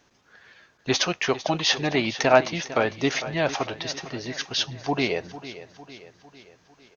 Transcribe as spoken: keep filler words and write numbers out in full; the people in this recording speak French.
Les structures conditionnelles et itératives peuvent être définies afin de tester des expressions booléennes.